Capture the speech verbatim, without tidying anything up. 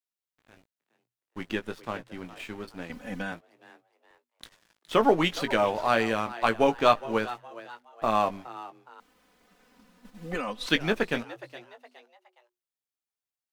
And we give this time to you in Yeshua's name. Amen. Several weeks ago, I uh, I woke up with, um, you know, significant